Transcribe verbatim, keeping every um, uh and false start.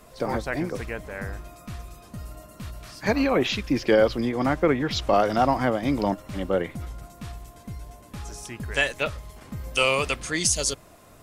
Don't Four have seconds angle. to get there. So. How do you always shoot these guys when you when I go to your spot and I don't have an angle on anybody? It's a secret. The the the, the priest has a